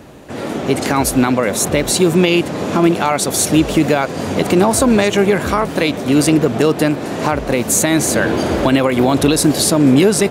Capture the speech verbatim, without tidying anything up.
It counts the number of steps you've made, how many hours of sleep you got. It can also measure your heart rate using the built-in heart rate sensor. Whenever you want to listen to some music,